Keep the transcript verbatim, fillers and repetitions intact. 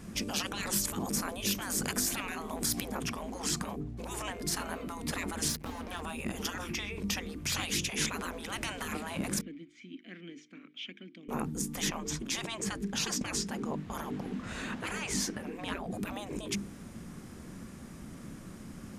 Żeglarstwo oceaniczne z ekstremalną wspinaczką górską. Głównym celem był trawers południowej Georgii, czyli przejście śladami legendarnej ekspedycji Ernesta Shackletona z tysiąc dziewięćset szesnastego roku. Rejs miał upamiętnić